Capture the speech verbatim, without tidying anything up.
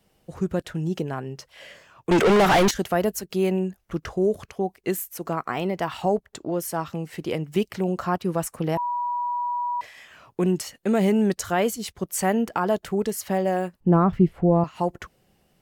auch Hypertonie genannt. Und um noch einen Schritt weiter zu gehen, Bluthochdruck ist sogar eine der Hauptursachen für die Entwicklung kardiovaskulärer. Und immerhin mit dreißig Prozent aller Todesfälle nach wie vor Haupt